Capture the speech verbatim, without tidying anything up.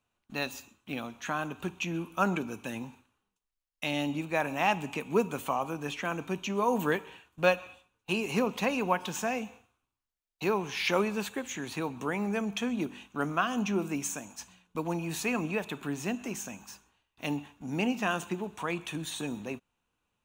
that's, you know, trying to put you under the thing, and you've got an advocate with the Father that's trying to put you over it, but he, he'll tell you what to say. He'll show you the scriptures. He'll bring them to you, remind you of these things. But when you see them, you have to present these things. And many times people pray too soon. They